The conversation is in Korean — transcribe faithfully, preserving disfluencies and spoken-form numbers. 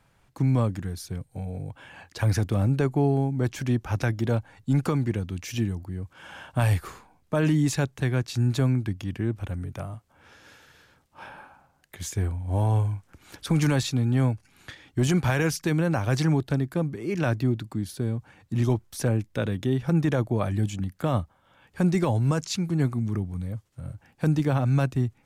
근무하기로 했어요. 어, 장사도 안 되고 매출이 바닥이라 인건비라도 줄이려고요. 아이고, 빨리 이 사태가 진정되기를 바랍니다. 글쎄요. 어, 송준아 씨는요. 요즘 바이러스 때문에 나가지를 못하니까 매일 라디오 듣고 있어요. 일곱 살 딸에게 현디라고 알려주니까 현디가 엄마 친구냐고 물어보네요. 어, 현디가 한마디